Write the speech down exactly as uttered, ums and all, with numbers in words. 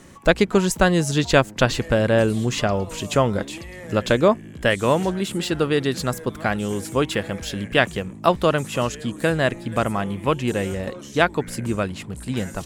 Takie korzystanie z życia w czasie P R L musiało przyciągać. Dlaczego? Tego mogliśmy się dowiedzieć na spotkaniu z Wojciechem Przylipiakiem, autorem książki Kelnerki, barmani, wodzireje, jak obsługiwaliśmy klienta.